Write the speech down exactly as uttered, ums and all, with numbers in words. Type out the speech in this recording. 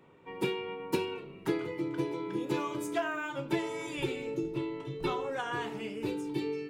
You know it's gonna be alright.